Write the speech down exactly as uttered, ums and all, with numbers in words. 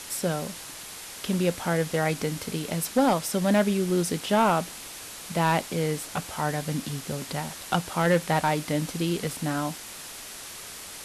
So it can be a part of their identity as well. So whenever you lose a job, that is a part of an ego death. A part of that identity is now